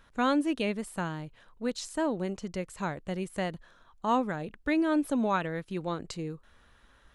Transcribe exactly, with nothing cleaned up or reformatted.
Phronsie gave a sigh, which so went to Dick's heart that he said, "All right, bring on some water if you want to."